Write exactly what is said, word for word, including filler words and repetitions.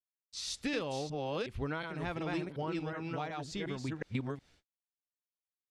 Still, if we're not going to have an elite one wide receiver, we